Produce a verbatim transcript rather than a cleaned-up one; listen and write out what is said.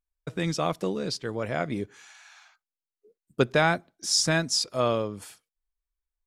things off the list or what have you. But that sense of